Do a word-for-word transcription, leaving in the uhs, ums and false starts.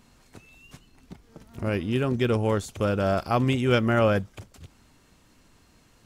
Alright, you don't get a horse, but uh, I'll meet you at Marrowhead.